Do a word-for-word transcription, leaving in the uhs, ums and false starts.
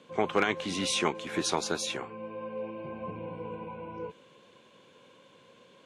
contre l'Inquisition qui fait sensation.